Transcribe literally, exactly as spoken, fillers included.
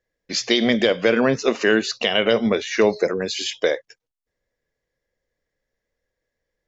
The statement that Veterans Affairs Canada must show veterans respect.